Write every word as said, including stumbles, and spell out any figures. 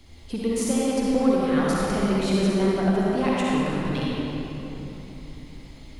She'd been staying at a boarding house pretending she was a member of a theatrical company.